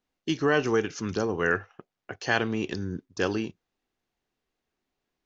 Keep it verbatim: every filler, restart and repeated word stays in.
He graduated from Delaware Academy in Delhi.